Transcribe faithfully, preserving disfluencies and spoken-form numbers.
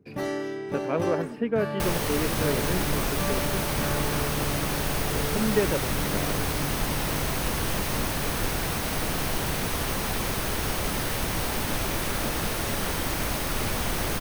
자, 다음으로 한 세 가지 정도 보여드리겠습니다. 현대자동차,